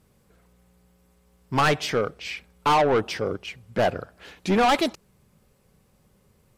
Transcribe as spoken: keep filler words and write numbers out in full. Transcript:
my church, our church, better. Do you know, I can